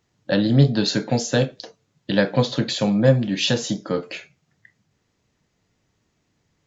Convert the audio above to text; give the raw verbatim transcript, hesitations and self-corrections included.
La limite de ce concept est la construction même du châssis-coque.